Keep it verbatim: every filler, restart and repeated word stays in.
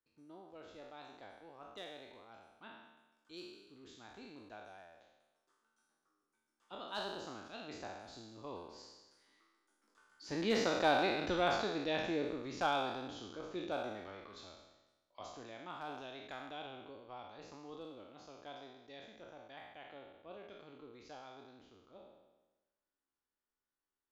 नौ वर्षीय बालिकाको हत्या गरेको आरोपमा एक पुरुषमाथि मुद्दा दायर। अब आजको समाचार विस्तारमा सुन्नुहोस्। सङ्घीय सरकारले अन्तर्राष्ट्रिय विद्यार्थीहरूको भिसा आवेदन शुल्क फिर्ता दिने भएको छ। अस्ट्रेलियामा हाल जारी कामदारहरूको अभावलाई सम्बोधन गर्न सरकारले विद्यार्थी तथा ब्याकप्याकर पर्यटकहरूको भिसा आवेदन शुल्क